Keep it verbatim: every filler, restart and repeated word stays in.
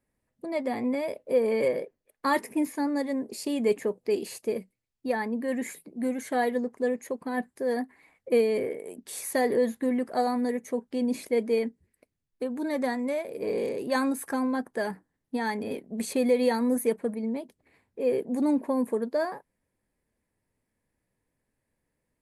Bu nedenle e, artık insanların şeyi de çok değişti. Yani görüş görüş ayrılıkları çok arttı. E, kişisel özgürlük alanları çok genişledi. Ve bu nedenle e, yalnız kalmak da, yani bir şeyleri yalnız yapabilmek, e, bunun konforu da